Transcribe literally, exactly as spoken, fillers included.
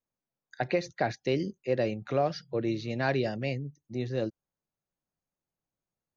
Aquest castell era inclòs originàriament dins del terme municipal de Castellnou.